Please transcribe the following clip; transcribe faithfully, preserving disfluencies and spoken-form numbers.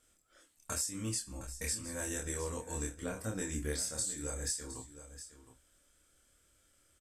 Asimismo, es medalla de oro o de plata de diversas ciudades europeas.